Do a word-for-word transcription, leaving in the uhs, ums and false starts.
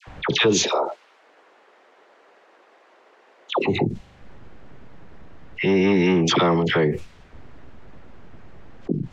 تفوزها. امم فاهمك.